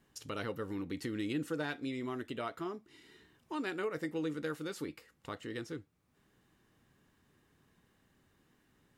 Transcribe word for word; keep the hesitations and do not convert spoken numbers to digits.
But I hope everyone will be tuning in for that, media monarchy dot com. On that note, I think we'll leave it there for this week. Talk to you again soon.